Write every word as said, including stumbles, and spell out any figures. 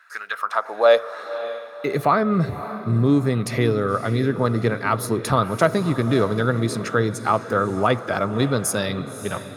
in a different type of way. If I'm moving Taylor, I'm either going to get an absolute ton, which I think you can do. I mean, there are going to be some trades out there like that. I mean, we've been saying, you know,